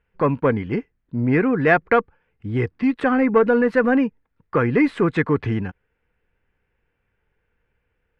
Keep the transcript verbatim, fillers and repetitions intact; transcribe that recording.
कम्पनीले मेरो ल्यापटप यति चाँडै बदल्नेछ भनी कहिल्यै सोचेको थिइनँ।